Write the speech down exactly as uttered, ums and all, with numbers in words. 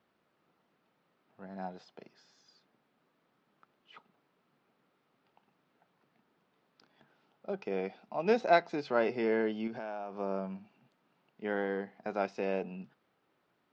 Ran out of space. Okay, on this axis right here, you have um, your, as I said,